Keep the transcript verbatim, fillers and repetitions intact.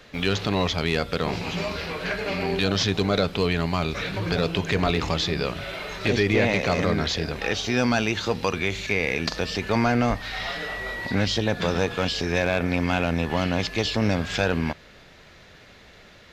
Yo esto no lo sabía, pero yo no sé si tú me actúo bien o mal, pero tú qué mal hijo has sido. Yo te diría que cabrón has sido. He sido mal hijo porque es que el toxicómano no se le puede considerar ni malo ni bueno, es que es un enfermo.